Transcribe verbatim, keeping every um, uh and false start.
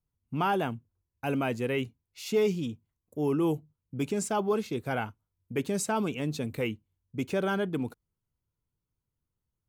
malam, almajirai, shehi, ƙolo, bikin sabuwar shekara, bikin samun 'yancin kai, bikin ranar dimokuraɗiyya.